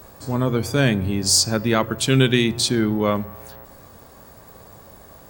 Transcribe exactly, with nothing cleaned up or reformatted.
One other thing, he's had the opportunity to um,